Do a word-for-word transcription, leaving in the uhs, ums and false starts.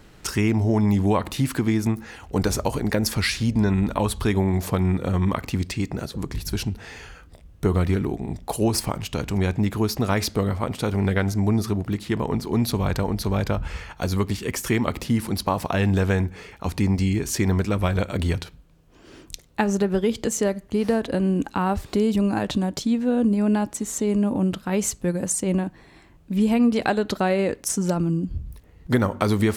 extrem hohen Niveau aktiv gewesen und das auch in ganz verschiedenen Ausprägungen von ähm, Aktivitäten, also wirklich zwischen Bürgerdialogen, Großveranstaltungen. Wir hatten die größten Reichsbürgerveranstaltungen in der ganzen Bundesrepublik hier bei uns und so weiter und so weiter. Also wirklich extrem aktiv und zwar auf allen Leveln, auf denen die Szene mittlerweile agiert. Also der Bericht ist ja gegliedert in AfD, Junge Alternative, Neonazi-Szene und Reichsbürgerszene. Wie hängen die alle drei zusammen? Genau, also wir